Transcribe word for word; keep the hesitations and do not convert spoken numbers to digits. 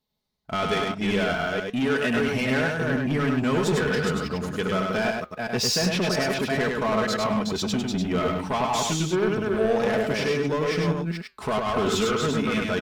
Uh, the the uh, ear and hair, ear and nose hair trimmer, don't forget about that. Essential aftercare products come with this too. The uh, Crop Soother, the Wall Aftershave Lotion, Crop Preserver, the